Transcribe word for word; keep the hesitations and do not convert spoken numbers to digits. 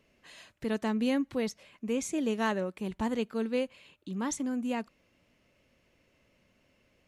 pero también pues de ese legado que el padre Kolbe, y más en un día